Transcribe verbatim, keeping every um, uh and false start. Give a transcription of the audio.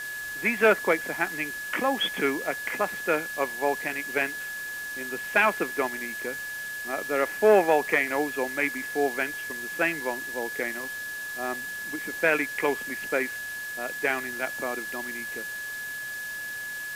These earthquakes are happening close to a cluster of volcanic vents in the south of Dominica. Uh, there are four volcanoes, or maybe four vents from the same vol volcanoes, um, which are fairly closely spaced uh, down in that part of Dominica.